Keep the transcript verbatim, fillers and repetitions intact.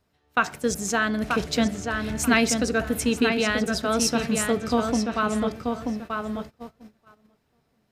factors design in the factors kitchen. Design in the it's kitchen. Nice because I've got the T V behind as well, so I can still cook while I'm not cooking.